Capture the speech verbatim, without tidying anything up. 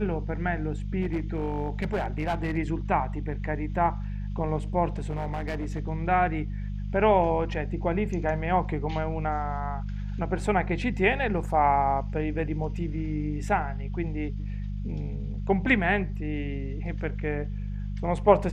Per me lo spirito, che poi al di là dei risultati, per carità, con lo sport sono magari secondari, però cioè, ti qualifica ai miei occhi come una, una persona che ci tiene e lo fa per i veri motivi sani, quindi mh, complimenti, perché sono sport